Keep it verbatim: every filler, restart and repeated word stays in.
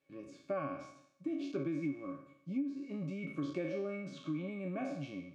It's fast. Ditch the busy work. Use Indeed for scheduling, screening, and messaging.